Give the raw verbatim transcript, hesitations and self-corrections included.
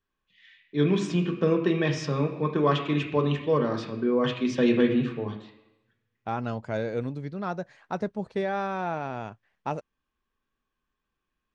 Eu não sinto tanta imersão quanto eu acho que eles podem explorar, sabe? Eu acho que isso aí vai vir forte. Ah, não, cara, eu não duvido nada. Até porque a, a